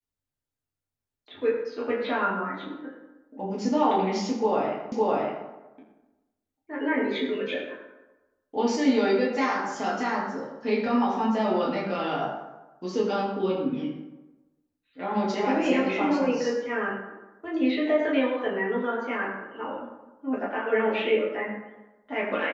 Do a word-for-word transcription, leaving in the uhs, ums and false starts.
会是会炸吗？还是什么的？我不知道，我没试过哎，过哎，那那你是怎么整的？我是有一个架小架子，可以刚好放在我那个不锈钢锅里面，然后我直接把我也要鸡翅放去弄一个上去。架子，问题是在这边我很难弄到架子，那我那我打算会让我室友带带过来。